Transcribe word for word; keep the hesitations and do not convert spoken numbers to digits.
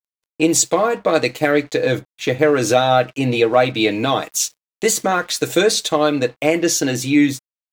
Inspired by the character of Scheherazade in the Arabian Nights, this marks the first time that Anderson has used